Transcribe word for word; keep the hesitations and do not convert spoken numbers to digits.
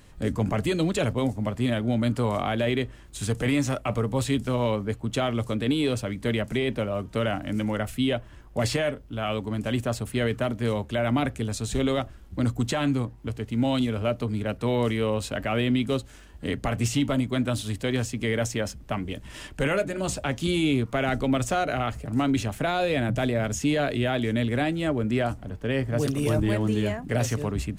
eh, compartiendo, muchas las podemos compartir en algún momento al aire, sus experiencias a propósito de escuchar los contenidos, a Victoria Prieto, la doctora en demografía, o ayer la documentalista Sofía Betarte o Clara Márquez, la socióloga, bueno, escuchando los testimonios, los datos migratorios, académicos, eh, participan y cuentan sus historias, así que gracias también. Pero ahora tenemos aquí para conversar a Germán Villafrade, a Natalia García y a Leonel Graña. Buen día a los tres, gracias. Buen día, por, buen día, buen día. Gracias, gracias por visitar.